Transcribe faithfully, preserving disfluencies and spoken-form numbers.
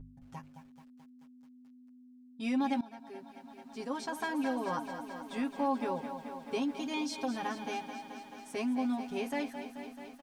だ。言うまでもなく、自動車産業は重工業、電気電子と並んで戦後の経済復